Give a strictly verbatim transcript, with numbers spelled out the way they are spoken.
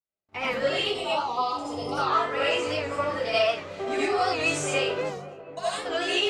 and believe in your heart that God raised him from the dead, you will be saved. Believe